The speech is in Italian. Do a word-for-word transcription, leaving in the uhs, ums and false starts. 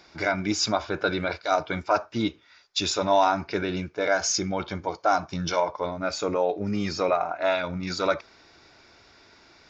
grandissima fetta di mercato. Infatti ci sono anche degli interessi molto importanti in gioco, non è solo un'isola, è un'isola